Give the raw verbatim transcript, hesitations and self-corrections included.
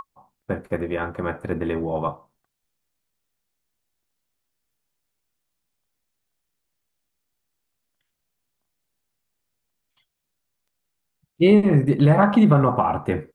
perché devi anche mettere delle uova. E le arachidi vanno a parte.